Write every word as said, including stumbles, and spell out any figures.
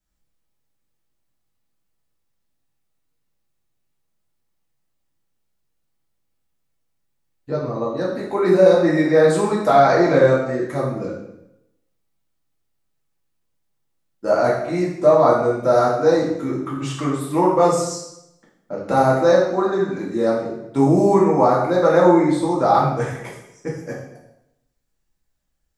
يا نهار أبيض، يا ابني كل ده يا ابني، دي, دي عزومة عائلة يا ابني كاملة. ده أكيد طبعا، ده أنت هتلاقي ك- ك- مش كوليسترول بس، أنت هتلاقي كل ال... يعني دهون، وهتلاقي بلاوي سودا عندك.